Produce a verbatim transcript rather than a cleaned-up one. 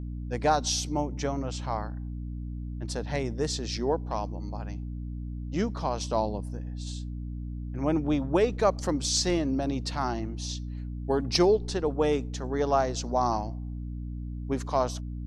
that God smote Jonah's heart and said, hey, this is your problem, buddy. You caused all of this. And when we wake up from sin many times, we're jolted awake to realize, wow, we've caused